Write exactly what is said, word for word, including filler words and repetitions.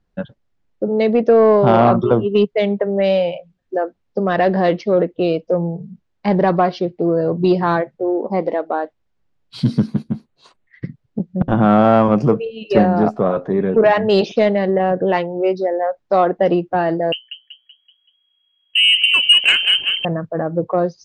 तुमने भी तो हाँ मतलब। अभी रिसेंट में मतलब तुम्हारा घर छोड़ के तुम हैदराबाद शिफ्ट हुए हो, बिहार टू हैदराबाद। हाँ मतलब भी अ, चेंजेस तो आते ही रहते पूरा हैं। नेशन अलग, लैंग्वेज अलग, तौर तरीका अलग करना पड़ा बिकॉज